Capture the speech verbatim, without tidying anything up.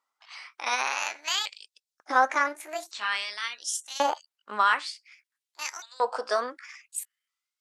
Ee, ve çalkantılı hikayeler işte var. Ve onu okudum.